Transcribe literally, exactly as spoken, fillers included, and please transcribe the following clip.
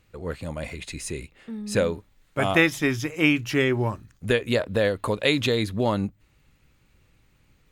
working on my H T C. Mm. So, but uh, this is A J one. They're, yeah, they're called A Js one.